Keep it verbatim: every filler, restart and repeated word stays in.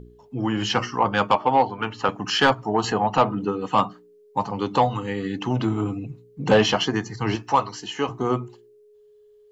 Oui, ils cherchent toujours la meilleure performance, donc même si ça coûte cher, pour eux c'est rentable, de, enfin, en termes de temps et tout, de d'aller chercher des technologies de pointe. Donc c'est sûr que